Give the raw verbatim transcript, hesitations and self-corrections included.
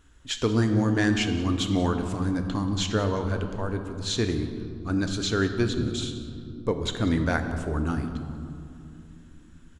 reached the Langmore mansion once more to find that Thomas Strello had departed for the city on necessary business, but was coming back before night.